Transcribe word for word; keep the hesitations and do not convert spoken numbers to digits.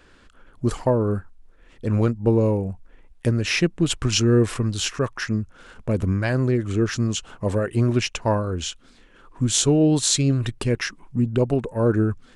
with horror and went below, and the ship was preserved from destruction by the manly exertions of our English tars, whose souls seemed to catch redoubled ardor